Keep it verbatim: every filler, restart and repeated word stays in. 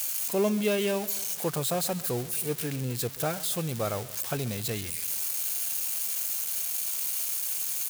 कलम्बियायाव गथ'सा सानखौ एप्रिलनि जोबथा सनिबाराव फालिनाय जायो।